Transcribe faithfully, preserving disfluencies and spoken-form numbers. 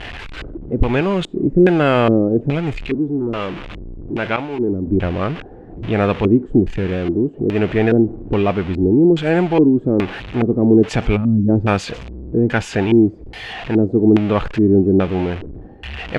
Επομένως, ήθελα να, ήθελαν οι θκιώδες να, να κάνουν έναν πείραμα για να το αποδείξουν τη θεωρία τους, για την οποία ήταν πολλά πεπισμένοι, όμως δεν μπορούσαν να το κάνουν έτσι απλά. Γεια σας, δέκα ασθενείς, ένας δοκιμέντο των βακτηρίων και να δούμε.